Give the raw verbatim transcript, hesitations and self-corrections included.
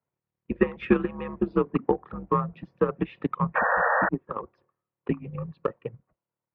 Eventually, members of the Auckland branch established the controversy without the union's backing.